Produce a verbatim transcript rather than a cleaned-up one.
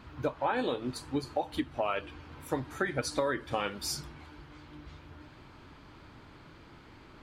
The island was occupied from prehistoric times.